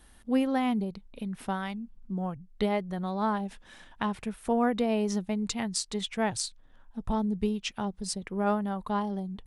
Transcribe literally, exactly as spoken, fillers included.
We landed, in fine, more dead than alive, after four days of intense distress, upon the beach opposite Roanoke Island.